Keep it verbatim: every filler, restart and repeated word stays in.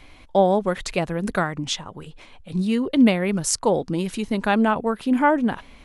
All work together in the garden, shall we? And you and Mary must scold me if you think I'm not working hard enough.